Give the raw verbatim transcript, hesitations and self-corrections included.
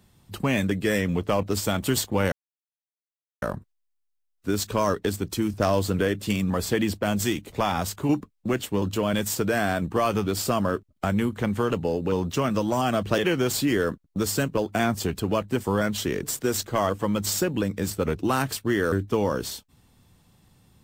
Twin the game without the center square. This car is the two thousand eighteen Mercedes-Benz E-Class Coupe, which will join its sedan brother this summer. A new convertible will join the lineup later this year. The simple answer to what differentiates this car from its sibling is that it lacks rear doors.